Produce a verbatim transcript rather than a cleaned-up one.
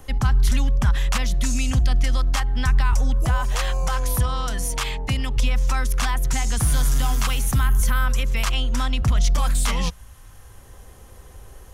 e pak t'lutna, veç dy minuta ti do tet na ka uta. Boxers, ti nuk je first class Pegasus. Don't waste my time if it ain't money, put shkoqesh.